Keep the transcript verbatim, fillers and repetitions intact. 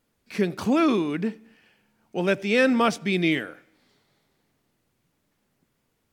conclude, well, that the end must be near.